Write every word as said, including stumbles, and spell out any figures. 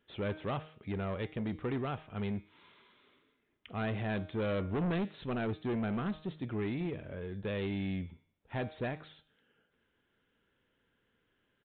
So it's rough. You know, it can be pretty rough. I mean, I had uh, roommates when I was doing my master's degree. Uh, they had sex